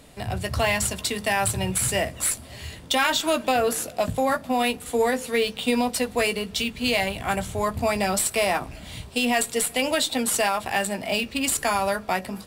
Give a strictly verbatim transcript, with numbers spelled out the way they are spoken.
of the class of two thousand six. Joshua boasts a four point four three cumulative weighted G P A on a four point oh scale. He has distinguished himself as an A P scholar by completing